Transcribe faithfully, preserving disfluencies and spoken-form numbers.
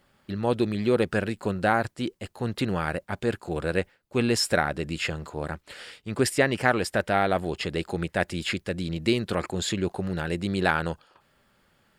Il modo migliore per ricordarti è continuare a percorrere quelle strade, dice ancora. In questi anni Carlo è stata la voce dei comitati cittadini dentro al Consiglio Comunale di Milano.